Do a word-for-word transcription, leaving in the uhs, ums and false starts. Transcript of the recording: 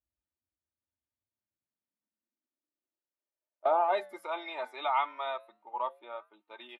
آه عايز تسألني أسئلة عامة في الجغرافيا، في التاريخ،